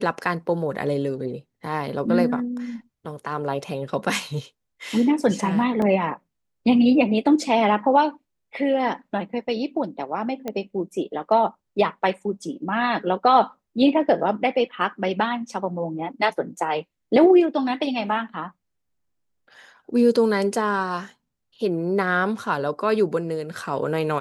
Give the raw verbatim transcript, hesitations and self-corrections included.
รับการโปรโมทอะไรเลยใช่เราอืก็เลยแบบมลองตามไลน์แทงเขาไป อุ้ยน่าสน ใจใช่มากเลยอ่ะอย่างนี้อย่างนี้ต้องแชร์แล้วเพราะว่าคือหน่อยเคยไปญี่ปุ่นแต่ว่าไม่เคยไปฟูจิแล้วก็อยากไปฟูจิมากแล้วก็ยิ่งถ้าเกิดว่าได้ไปพักใบบ้านชาวประมงเนี้ยน่าสนใจแล้ววิวตรงนั้นเป็นยังไงบ้างคะวิวตรงนั้นจะเห็นน้ำค่ะแล้วก็อยู่บนเนินเขาหน่